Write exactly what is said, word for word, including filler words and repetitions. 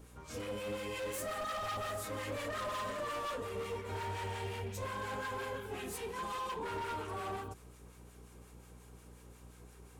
Jesus, with an holy angel, facing the world.